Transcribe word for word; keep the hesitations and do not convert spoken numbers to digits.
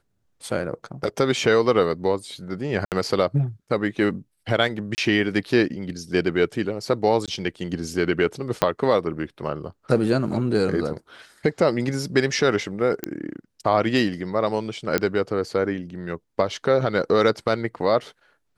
Söyle bakalım. Ya tabii şey olur, evet, Boğaziçi dedin ya, hani mesela Hı. tabii ki herhangi bir şehirdeki İngiliz Dili Edebiyatı'yla mesela Boğaziçi'ndeki İngiliz Dili Edebiyatı'nın bir farkı vardır büyük ihtimalle. Tabii canım, onu diyorum Eğitim. zaten. Peki tamam, İngiliz benim şöyle şimdi e, tarihe ilgim var ama onun dışında edebiyata vesaire ilgim yok. Başka hani öğretmenlik var.